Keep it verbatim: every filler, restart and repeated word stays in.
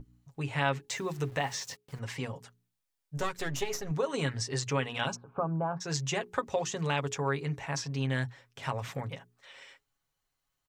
We have two of the best in the field. Doctor Jason Williams is joining us from NASA's Jet Propulsion Laboratory in Pasadena, California.